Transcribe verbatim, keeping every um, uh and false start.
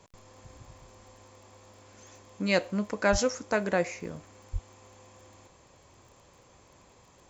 нет ну покажи фотографию